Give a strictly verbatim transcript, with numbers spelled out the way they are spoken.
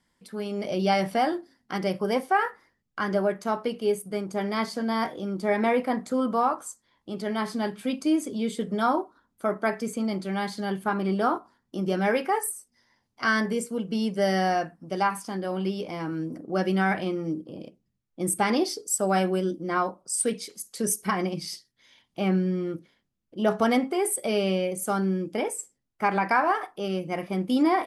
between uh, I F L and ECUDEFA, and our topic is the International Inter-American Toolbox, International Treaties You Should Know for Practicing International Family Law in the Americas. And this will be the, the last and only um, webinar in, in Spanish, so I will now switch to Spanish. Um, los ponentes eh, son tres. Carla Cava, es de Argentina,